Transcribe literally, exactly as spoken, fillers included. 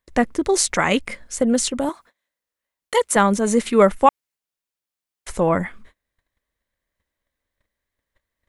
"Detectable strike?" said Mister Bell. "That sounds as if you were far Thor."